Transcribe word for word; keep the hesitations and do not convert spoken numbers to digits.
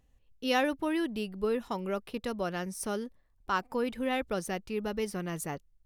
ইয়াৰ উপৰিও ডিগবৈৰ সংৰক্ষিত বনাঞ্চল পাকৈঢোঁৰাৰ প্ৰজাতিৰ বাবে জনাজাত।